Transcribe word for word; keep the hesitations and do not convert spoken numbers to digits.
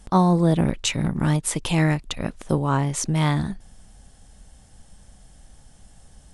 All literature writes a character of the wise man.